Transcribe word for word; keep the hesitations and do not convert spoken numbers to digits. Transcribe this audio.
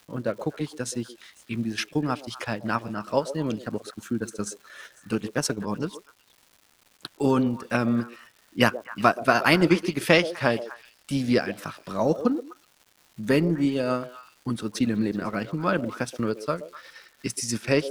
Und da gucke ich, dass ich eben diese Sprunghaftigkeit nach und nach rausnehme. Und ich habe auch das Gefühl, dass das deutlich besser geworden ist. Und ähm, ja, weil, weil eine wichtige Fähigkeit, die wir einfach brauchen, wenn wir unsere Ziele im Leben erreichen wollen, bin ich fest von überzeugt, ist diese Fähigkeit,